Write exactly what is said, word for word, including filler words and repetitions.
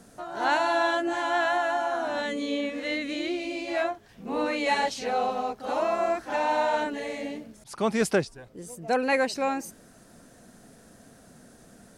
Анані wywija, mój Jasio kochany. Skąd jesteście? Z Dolnego Śląska.